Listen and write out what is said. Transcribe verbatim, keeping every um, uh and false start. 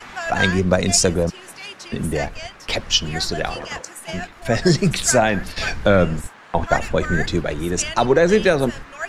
eingeben bei Instagram. In der Caption müsste der auch noch verlinkt sein. Ähm, auch da freue ich mich natürlich über jedes Abo. Da seht ihr so ein